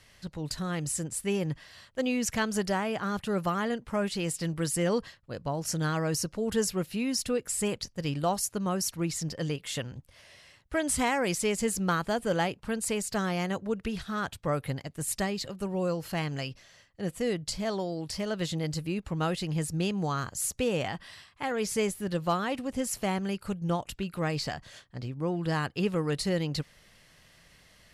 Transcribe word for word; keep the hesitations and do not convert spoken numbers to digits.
multiple times since then. The news comes a day after a violent protest in Brazil where Bolsonaro supporters refused to accept that he lost the most recent election. Prince Harry says his mother, the late Princess Diana, would be heartbroken at the state of the royal family. In a third tell-all television interview promoting his memoir, Spare, Harry says the divide with his family could not be greater, and he ruled out ever returning to